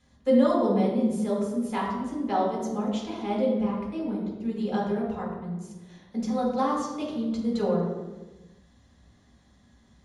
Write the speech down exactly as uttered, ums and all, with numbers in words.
The noblemen in silks and satins and velvets marched ahead, and back they went through the other apartments, until at last they came to the door.